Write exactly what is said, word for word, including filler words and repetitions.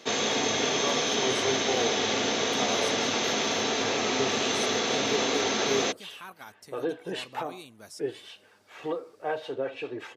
But it, this pump is acid actually